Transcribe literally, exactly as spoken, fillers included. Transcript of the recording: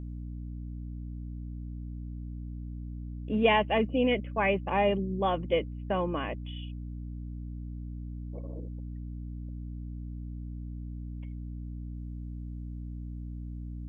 Yes, I've seen it twice. I loved it so much.